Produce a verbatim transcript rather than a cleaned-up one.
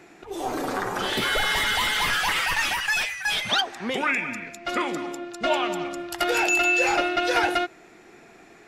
Help me! Three, two, one. Yes, yes, yes!